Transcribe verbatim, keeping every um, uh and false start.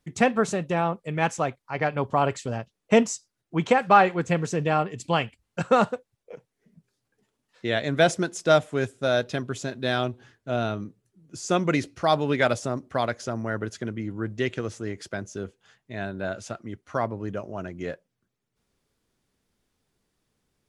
ten percent down. And Matt's like, I got no products for that. Hence, we can't buy it with ten percent down. It's blank. Yeah. Investment stuff with uh, ten percent down. Um, somebody's probably got a some product somewhere, but it's going to be ridiculously expensive and uh, something you probably don't want to get.